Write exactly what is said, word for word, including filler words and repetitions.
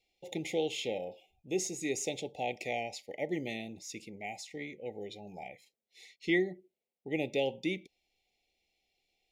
Self-Control Show. This is the essential podcast for every man seeking mastery over his own life. Here, we're going to delve deep